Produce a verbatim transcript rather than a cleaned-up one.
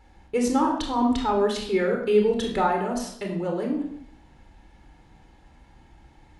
Is not Tom Towers here able to guide us and willing?